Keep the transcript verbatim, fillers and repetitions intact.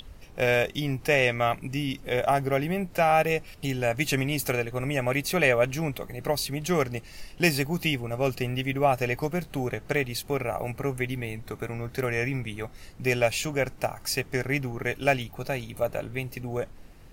eh, in tema di eh, agroalimentare. Il vice ministro dell'economia Maurizio Leo ha aggiunto che nei prossimi giorni l'esecutivo, una volta individuate le coperture, predisporrà un provvedimento per un ulteriore rinvio della sugar tax e per ridurre l'aliquota I V A dal ventidue